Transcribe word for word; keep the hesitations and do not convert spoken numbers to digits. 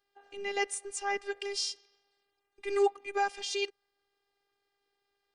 in der letzten Zeit wirklich genug über verschiedene